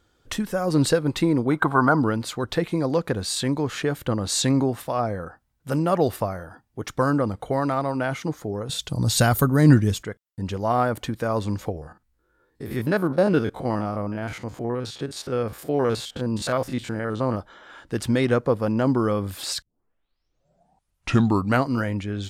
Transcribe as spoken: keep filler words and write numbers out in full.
two thousand seventeen Week of Remembrance, we're taking a look at a single shift on a single fire, the Nuttall Fire, which burned on the Coronado National Forest on the Safford Ranger District in July of two thousand four. If you've never been to the Coronado National Forest, it's the forest in southeastern Arizona that's made up of a number of timbered mountain ranges